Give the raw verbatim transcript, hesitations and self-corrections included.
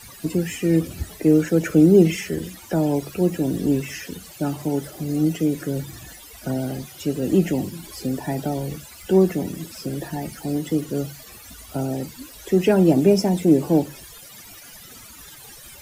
就是比如说纯意识到多种意识，然后从这个呃这个一种形态到多种形态，从这个呃就这样演变下去以后，